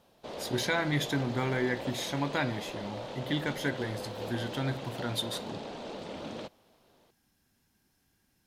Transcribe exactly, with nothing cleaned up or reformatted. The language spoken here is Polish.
Słyszałem jeszcze na dole jakieś szamotanie się i kilka przekleństw wyrzeczonych po francusku.